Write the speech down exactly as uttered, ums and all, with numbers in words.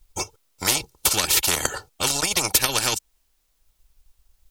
Meet PlushCare, a leading telehealth